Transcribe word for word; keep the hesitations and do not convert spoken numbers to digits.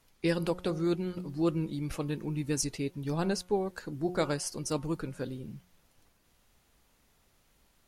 Ehrendoktorwürden wurden ihm von den Universitäten Johannesburg, Bukarest und Saarbrücken verliehen.